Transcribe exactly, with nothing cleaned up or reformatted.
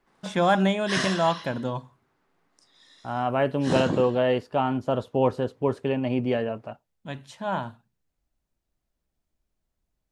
Sure नहीं हो लेकिन लॉक कर दो। हाँ भाई तुम गलत हो गए, इसका आंसर स्पोर्ट्स है, स्पोर्ट्स के लिए नहीं दिया जाता। अच्छा।